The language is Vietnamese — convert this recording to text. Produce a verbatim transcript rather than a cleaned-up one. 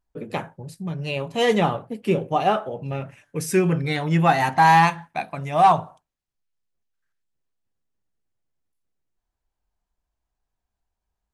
cái cảnh của sao mà nghèo thế nhở, cái kiểu vậy á. Ủa mà hồi xưa mình nghèo như vậy à ta, bạn còn nhớ không?